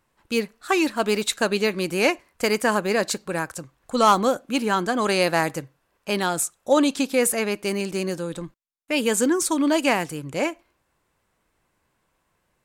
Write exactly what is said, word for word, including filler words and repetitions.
Bir hayır haberi çıkabilir mi diye T R T Haber'i açık bıraktım. Kulağımı bir yandan oraya verdim. En az on iki kez evet denildiğini duydum. Ve yazının sonuna geldiğimde